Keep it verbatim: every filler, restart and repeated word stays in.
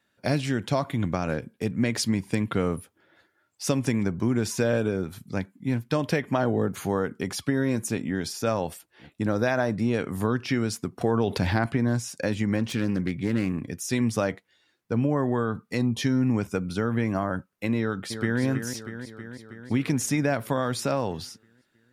As you're talking about it, it makes me think of something the Buddha said of like, you know, don't take my word for it, experience it yourself. You know, that idea, virtue is the portal to happiness. As you mentioned in the beginning, it seems like the more we're in tune with observing our inner experience, we can see that for ourselves.